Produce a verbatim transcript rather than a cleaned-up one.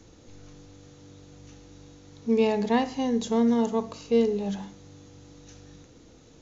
биография джона рокфеллера